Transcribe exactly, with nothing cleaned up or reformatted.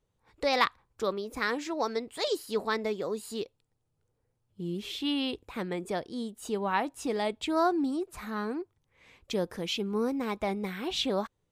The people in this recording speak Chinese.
对了，捉迷藏是我们最喜欢的游戏。于是他们就一起玩起了捉迷藏，这可是莫娜的拿手